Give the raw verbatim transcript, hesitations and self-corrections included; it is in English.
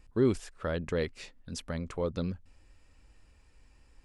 "Ruth!" cried Drake, and sprang toward them.